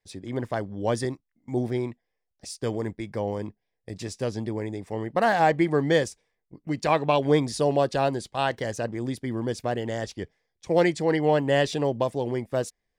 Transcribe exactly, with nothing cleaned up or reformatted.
So even if I wasn't moving, I still wouldn't be going. It just doesn't do anything for me. But I, I'd be remiss. We talk about wings so much on this podcast. I'd be, at least be remiss if I didn't ask you. twenty twenty-one National Buffalo Wing Fest.